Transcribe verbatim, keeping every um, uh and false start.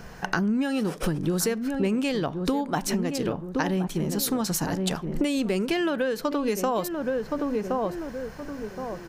악명이 높은 요세프 맹겔러도 마찬가지로 아르헨티나에서 숨어서 살았죠. 근데 이 맹겔러를 서독에서